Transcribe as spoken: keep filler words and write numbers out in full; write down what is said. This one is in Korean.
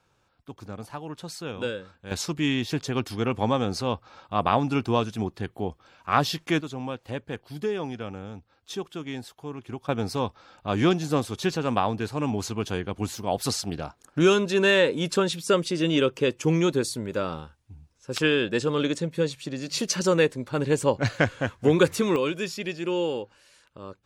또 그날은 사고를 쳤어요. 네. 예, 수비 실책을 두 개를 범하면서 아, 마운드를 도와주지 못했고 아쉽게도 정말 대패 구 대 영이라는 치욕적인 스코어를 기록하면서 아, 류현진 선수 칠 차전 마운드에 서는 모습을 저희가 볼 수가 없었습니다. 류현진의 이천십삼 시즌이 이렇게 종료됐습니다. 사실 내셔널리그 챔피언십 시리즈 칠 차전에 등판을 해서 뭔가 팀을 월드 시리즈로 어,